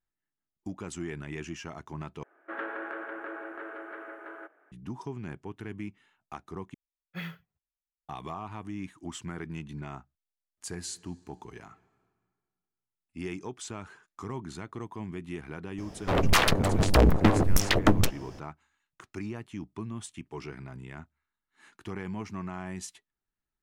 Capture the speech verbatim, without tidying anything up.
Ukazuje na Ježiša ako na to duchovné potreby a kroky a váhavých usmerniť na cestu pokoja. Jej obsah krok za krokom vedie hľadajúceho človeka cestou kresťanského života k prijatiu plnosti požehnania, ktoré možno nájsť